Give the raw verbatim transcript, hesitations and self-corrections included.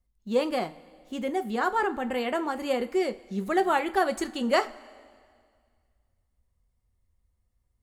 ஏங்க, இது என்ன வியாபாரம் பண்ற இடம் மாதிரியா இருக்கு? இவ்வளவு அழுக்கா வச்சிருக்கீங்க.